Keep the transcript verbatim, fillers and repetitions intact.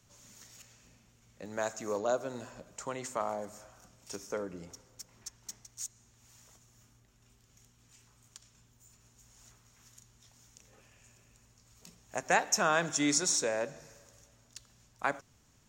In Matthew eleven, twenty-five to thirty. At that time, Jesus said, I